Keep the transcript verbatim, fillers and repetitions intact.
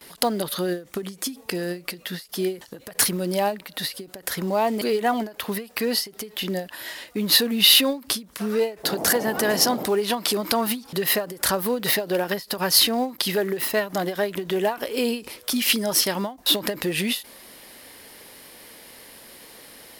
pourtant de notre politique que, que tout ce qui est patrimonial, que tout ce qui est patrimoine. Et là, on a trouvé que c'était une, une solution qui pouvait être très intéressante pour les gens qui ont envie de faire des travaux, de faire de la restauration, qui veulent le faire dans les règles de l'art et qui financièrement sont un peu justes.